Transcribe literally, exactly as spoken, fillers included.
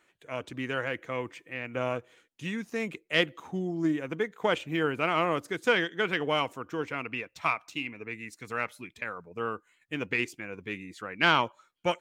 uh, to be their head coach. And uh, do you think Ed Cooley, uh, the big question here is, I don't, I don't know, it's going to take a while for Georgetown to be a top team in the Big East because they're absolutely terrible. They're in the basement of the Big East right now. But